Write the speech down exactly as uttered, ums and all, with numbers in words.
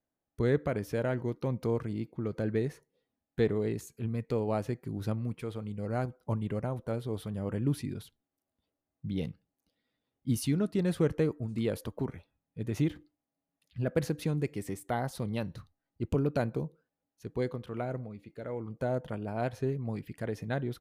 Puede parecer algo tonto o ridículo tal vez, pero es el método base que usan muchos onironautas o soñadores lúcidos. Bien, y si uno tiene suerte, un día esto ocurre, es decir, la percepción de que se está soñando y por lo tanto se puede controlar, modificar a voluntad, trasladarse, modificar escenarios,